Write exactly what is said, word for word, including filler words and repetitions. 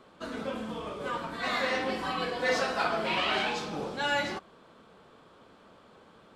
Deixa tá, pra gente boa.